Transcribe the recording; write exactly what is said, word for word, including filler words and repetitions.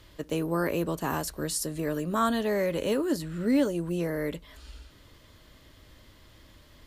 that they were able to ask were severely monitored. It was really weird.